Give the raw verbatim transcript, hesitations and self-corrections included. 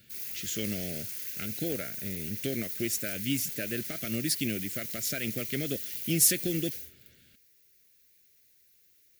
ci sono ancora eh, intorno a questa visita del Papa non rischino di far passare in qualche modo in secondo piano